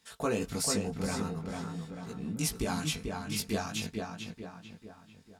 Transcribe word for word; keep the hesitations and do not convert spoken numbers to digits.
Qual è il prossimo brano? brano, brano, brano dispiace, dispiace, dispiace, dispiace, dispiace.